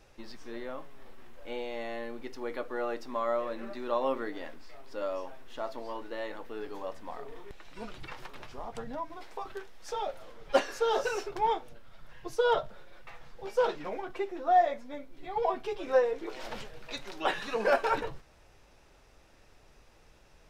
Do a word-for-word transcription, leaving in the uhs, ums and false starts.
music video, and we get to wake up early tomorrow and do it all over again. So shots went well today, and hopefully they go well tomorrow. You want to drop right now, motherfucker? What's up? What's up? Come on. What's up? What's up? You don't want to kick your legs, man. You don't want to kick your legs. Get your legs. You don't want to.